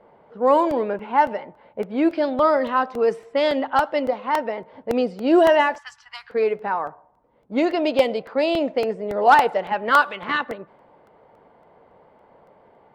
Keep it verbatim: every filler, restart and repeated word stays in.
throne room of heaven, if you can learn how to ascend up into heaven, that means you have access to that creative power. You can begin decreeing things in your life that have not been happening.